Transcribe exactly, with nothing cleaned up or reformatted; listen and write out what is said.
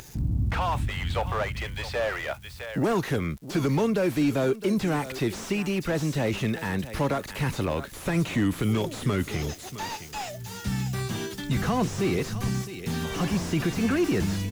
Car thieves operate in this area. Welcome to the Mondovivo interactive C D presentation and product catalogue. Thank you for not smoking. You can't see it. Huggy's secret ingredient.